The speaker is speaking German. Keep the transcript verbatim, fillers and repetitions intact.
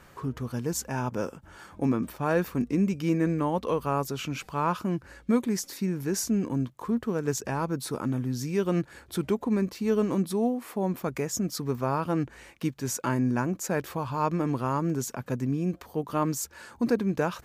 kulturelles Erbe, um im Fall von indigenen nordeurasischen Sprachen möglichst viel Wissen und kulturelles Erbe zu analysieren, zu dokumentieren und so vorm Vergessen zu bewahren, gibt es ein Langzeitvorhaben im Rahmen des Akademienprogramms unter dem Dach